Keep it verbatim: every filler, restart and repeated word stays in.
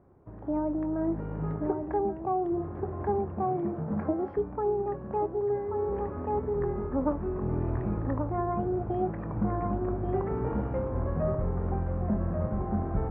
ております。フックみたいに、フックみたいに、紙尻尾になっております。になっております。かわいいです。かわいいです。